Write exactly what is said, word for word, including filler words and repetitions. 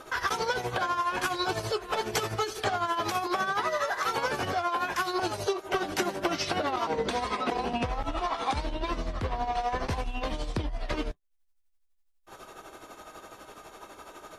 I'm a star, I'm a super duper star, mama. I'm a star, I'm a super duper star, mama. I'm a star, I'm a super